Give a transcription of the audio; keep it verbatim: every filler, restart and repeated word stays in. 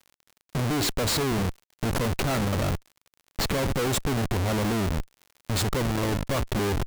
En viss person från Kanada skapade ursprunget till Halloween. Och så kommer Buckley